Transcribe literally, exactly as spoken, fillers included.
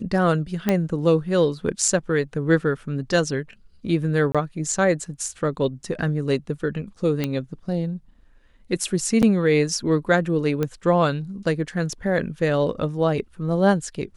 down behind the low hills which separate the river from the desert. Even their rocky sides had struggled to emulate the verdant clothing of the plain. Its receding rays were gradually withdrawn like a transparent veil of light from the landscape.